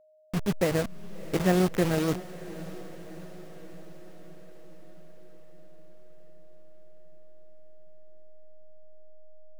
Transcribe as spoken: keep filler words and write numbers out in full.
pero es algo que me gusta.